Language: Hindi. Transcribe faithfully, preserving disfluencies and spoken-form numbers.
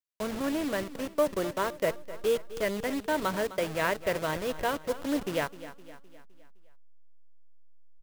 उन्होंने मंत्री को बुलवाकर एक चंदन का महल तैयार करवाने का हुक्म दिया।